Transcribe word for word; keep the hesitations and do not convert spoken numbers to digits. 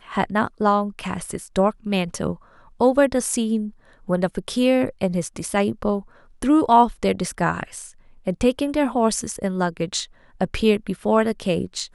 had not long cast his dark mantle over the scene when the fakir and his disciple threw off their disguise, and taking their horses and luggage, appeared before the cage